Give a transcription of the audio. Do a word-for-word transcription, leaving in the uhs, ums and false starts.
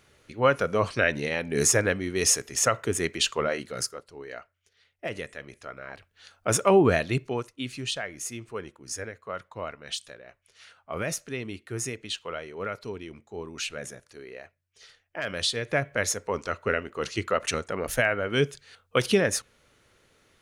Volt a Dohnányi Ernő zeneművészeti szakközépiskola igazgatója. Egyetemi tanár. Az Auer Lipót ifjúsági szimfonikus zenekar karmestere. A veszprémi középiskolai oratórium kórus vezetője. Elmesélte, persze pont akkor, amikor kikapcsoltam a felvevőt, hogy kilenc